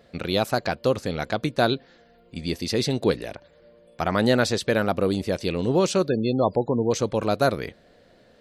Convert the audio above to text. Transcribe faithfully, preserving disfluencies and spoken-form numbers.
Riaza catorce en la capital y dieciséis en Cuéllar. Para mañana se espera en la provincia cielo nuboso, tendiendo a poco nuboso por la tarde.